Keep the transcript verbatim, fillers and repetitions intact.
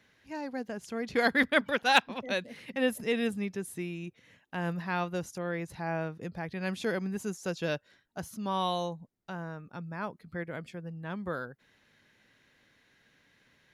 Yeah, I read that story too. I remember that one. And it's, it is neat to see um, how those stories have impacted. And I'm sure, I mean, this is such a, a small um, amount compared to, I'm sure, the number